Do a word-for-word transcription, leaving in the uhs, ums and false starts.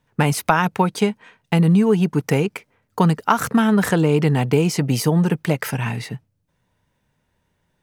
mijn spaarpotje en een nieuwe hypotheek kon ik acht maanden geleden naar deze bijzondere plek verhuizen.